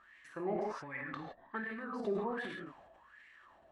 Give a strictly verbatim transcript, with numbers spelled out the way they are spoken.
The most important and the most important.